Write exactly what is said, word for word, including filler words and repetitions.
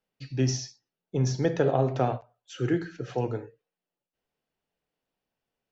bis ins Mittelalter zurückverfolgen.